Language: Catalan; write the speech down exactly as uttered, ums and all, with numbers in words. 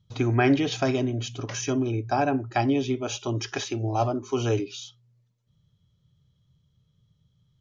Els diumenges feien instrucció militar amb canyes i bastons que simulaven fusells.